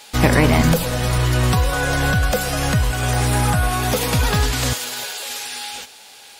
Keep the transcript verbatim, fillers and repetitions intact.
Fit right in.